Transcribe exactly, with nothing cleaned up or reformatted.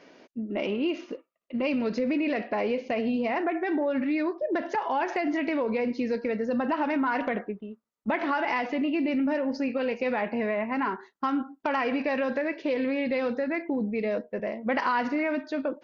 नहीं स- नहीं, मुझे भी नहीं लगता ये सही है, बट मैं बोल रही हूँ कि बच्चा और सेंसिटिव हो गया इन चीजों की वजह से। मतलब हमें मार पड़ती थी, बट हम ऐसे नहीं कि दिन भर उसी को लेके बैठे हुए हैं, है ना। हम पढ़ाई भी कर रहे होते थे, खेल भी रहे होते थे, कूद भी रहे होते थे। बट आज के बच्चों